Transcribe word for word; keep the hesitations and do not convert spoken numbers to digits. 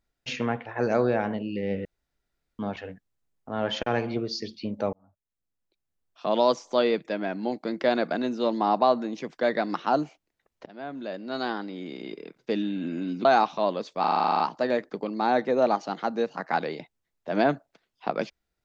ماشي معاك الحال قوي عن ال اتناشر يعني. انا ارشح لك جيب ال تلتاشر طبعا. خلاص طيب تمام، ممكن كان نبقى ننزل مع بعض نشوف كده كام محل. تمام، لان انا يعني في الضياع خالص، فاحتاجك تكون معايا كده لحسن حد يضحك عليا. تمام، هبقى